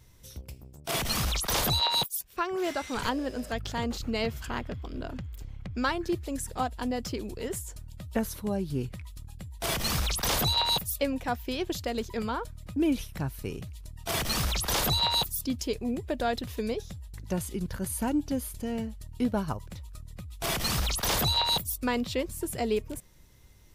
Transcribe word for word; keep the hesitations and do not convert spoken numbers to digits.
Fangen wir doch mal an mit unserer kleinen Schnellfragerunde. Mein Lieblingsort an der T U ist? Das Foyer. Im Café bestelle ich immer? Milchkaffee. Die T U bedeutet für mich? Das Interessanteste überhaupt. Mein schönstes Erlebnis?